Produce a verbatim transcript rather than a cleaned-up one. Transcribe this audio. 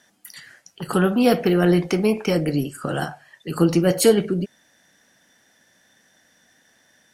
L'economia è prevalentemente agricola, le coltivazioni più diffuse